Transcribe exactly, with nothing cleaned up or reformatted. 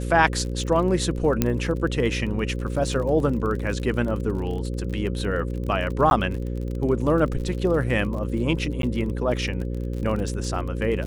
Facts strongly support an interpretation which Professor Oldenburg has given of the rules to be observed by a Brahmin who would learn a particular hymn of the ancient Indian collection known as the Samaveda.